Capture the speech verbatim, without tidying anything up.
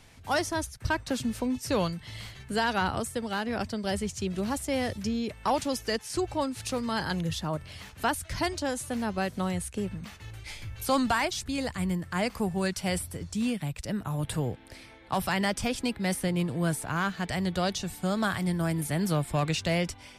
äußerst praktischen Funktion. Sarah aus dem Radio achtunddreißig Team, du hast dir die Autos der Zukunft schon mal angeschaut. Was könnte es denn da bald Neues geben? Zum Beispiel einen Alkoholtest direkt im Auto. Auf einer Technikmesse in den U S A hat eine deutsche Firma einen neuen Sensor vorgestellt,